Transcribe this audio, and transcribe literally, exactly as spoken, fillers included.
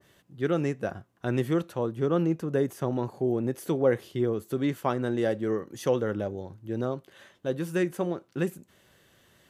You don't need that. And if you're tall, you don't need to date someone who needs to wear heels to be finally at your shoulder level, you know? Like, just date someone, let's,